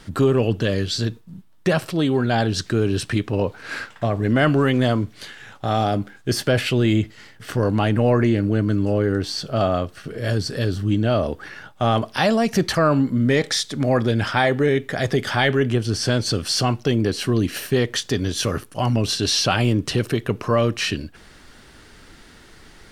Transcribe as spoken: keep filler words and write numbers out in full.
good old days that definitely were not as good as people are remembering them, um, especially for minority and women lawyers, uh, as as we know. Um, I like the term mixed more than hybrid. I think hybrid gives a sense of something that's really fixed and is sort of almost a scientific approach. And